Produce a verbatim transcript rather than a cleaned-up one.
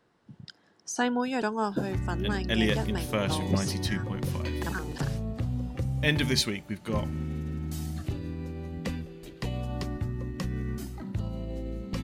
細妹約咗我去粉嶺嘅一鳴道飲下午茶。End of this week, we've got